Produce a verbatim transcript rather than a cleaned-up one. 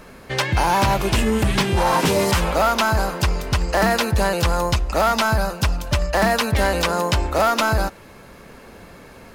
I could choose you again. Come around, every time I will come around, every time I will come around.